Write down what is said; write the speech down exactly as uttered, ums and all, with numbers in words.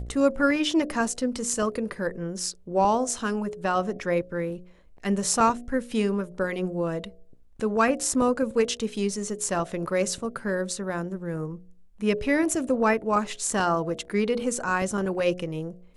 To a Parisian accustomed to silken curtains, walls hung with velvet drapery, and the soft perfume of burning wood, the white smoke of which diffuses itself in graceful curves around the room, the appearance of the whitewashed cell which greeted his eyes on awakening,